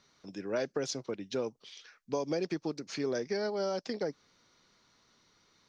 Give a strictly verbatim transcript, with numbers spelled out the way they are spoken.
the right person for the job. But many people feel like, yeah, well, I think I